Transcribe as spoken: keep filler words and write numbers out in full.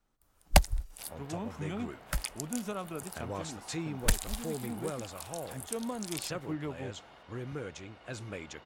그건 분명히 모든 사람들한테 장점이 있습니다. 단점만 보려고